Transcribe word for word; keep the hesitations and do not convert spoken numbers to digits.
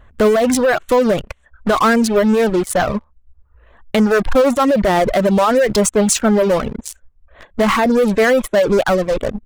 The legs were at full length, the arms were nearly so, and reposed on the bed at a moderate distance from the loins. The head was very slightly elevated.